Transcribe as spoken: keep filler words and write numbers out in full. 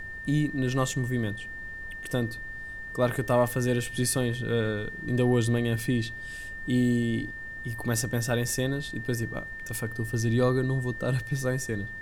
e nos nossos movimentos. Portanto, claro que eu estava a fazer as posições, uh, ainda hoje de manhã fiz, e, e começo a pensar em cenas, e depois digo, ah, what the fuck, estou a fazer yoga, não vou estar a pensar em cenas.